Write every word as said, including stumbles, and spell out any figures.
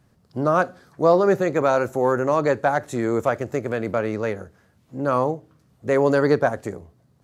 Not, well, let me think about it, Ford, and I'll get back to you if I can think of anybody later. No, they will never get back to you.